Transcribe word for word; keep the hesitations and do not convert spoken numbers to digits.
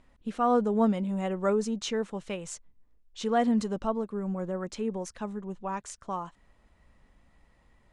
He followed the woman, who had a rosy, cheerful face. She led him to the public room where there were tables covered with waxed cloth.